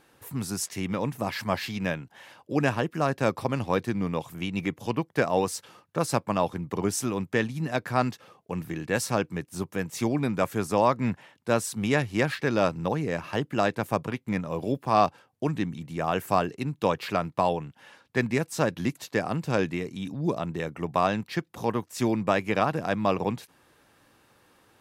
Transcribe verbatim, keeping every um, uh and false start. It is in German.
Systeme und Waschmaschinen. Ohne Halbleiter kommen heute nur noch wenige Produkte aus. Das hat man auch in Brüssel und Berlin erkannt und will deshalb mit Subventionen dafür sorgen, dass mehr Hersteller neue Halbleiterfabriken in Europa und im Idealfall in Deutschland bauen. Denn derzeit liegt der Anteil der E U an der globalen Chipproduktion bei gerade einmal rund